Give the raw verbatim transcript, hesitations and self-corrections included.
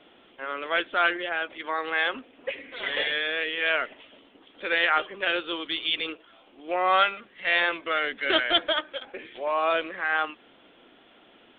And on the right side we have Yvonne Lamb. Yeah, yeah. Today our competitors will be eating one hamburger. One ham.